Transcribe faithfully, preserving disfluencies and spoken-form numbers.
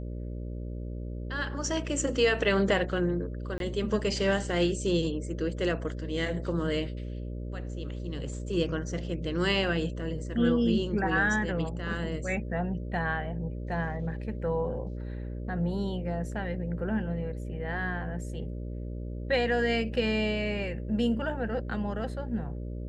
Ah, vos sabés que eso te iba a preguntar con, con el tiempo que llevas ahí, si, si tuviste la oportunidad como de, bueno, sí, imagino que sí, de conocer gente nueva y establecer nuevos Sí, vínculos, de claro, por amistades. supuesto, amistades, amistades, más que todo, amigas, ¿sabes? Vínculos en la universidad, así. Pero de que vínculos vero- amorosos, no.